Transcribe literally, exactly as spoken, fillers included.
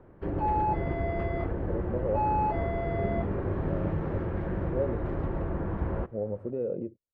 هو المفروض